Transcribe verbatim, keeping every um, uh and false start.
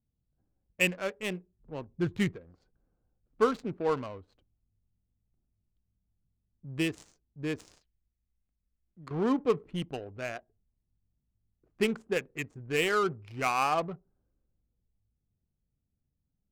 And, uh, and well, there's two things. First and foremost, this this group of people that thinks that it's their job